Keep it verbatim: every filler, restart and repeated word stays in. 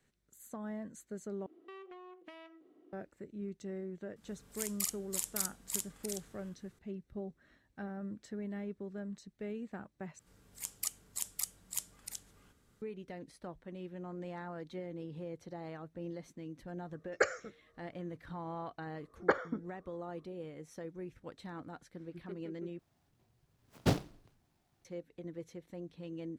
science. There's a lot of work that you do that just brings all of that to the forefront of people um, to enable them to be that best. Really don't stop, and even on the hour journey here today I've been listening to another book uh, in the car uh, called Rebel Ideas. So Ruth, watch out, that's going to be coming in the new innovative thinking and